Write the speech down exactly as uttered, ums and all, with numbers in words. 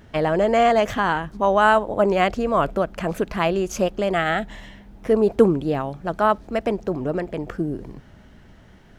แล้วแน่ๆเลยค่ะเพราะว่าวันนี้ที่หมอตรวจครั้งสุดท้ายรีเช็คเลยนะคือมีตุ่มเดียวแล้วก็ไม่เป็นตุ่มด้วยมันเป็นผื่น